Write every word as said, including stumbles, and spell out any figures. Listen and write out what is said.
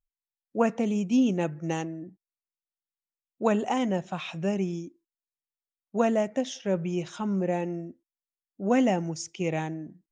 وتلدين ابنا، والآن فاحذري ولا تشربي خمرا ولا مسكرا.